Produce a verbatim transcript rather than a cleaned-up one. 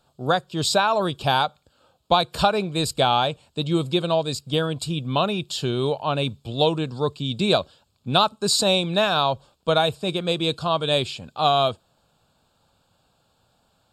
wreck your salary cap by cutting this guy that you have given all this guaranteed money to on a bloated rookie deal. Not the same now, but I think it may be a combination of